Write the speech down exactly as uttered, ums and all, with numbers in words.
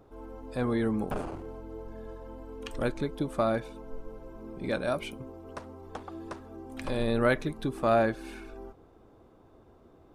and we remove. Right click to five, you got the option. And right click to five,